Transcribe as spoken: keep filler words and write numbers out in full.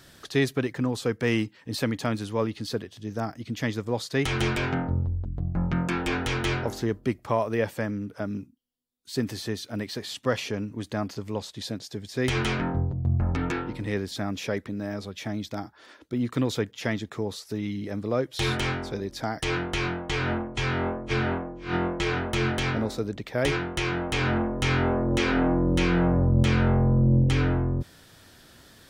is, but it can also be in semitones as well. You can set it to do that. You can change the velocity. Obviously, a big part of the F M um, synthesis and its expression was down to the velocity sensitivity. You can hear the sound shaping there as I change that. But you can also change, of course, the envelopes, so the attack, and also the decay.